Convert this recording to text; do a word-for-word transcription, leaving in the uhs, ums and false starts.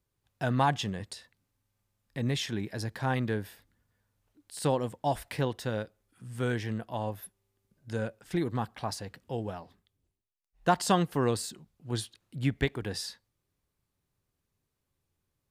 imagine it initially as a kind of sort of off-kilter version of the Fleetwood Mac classic, Oh Well. That song for us was ubiquitous.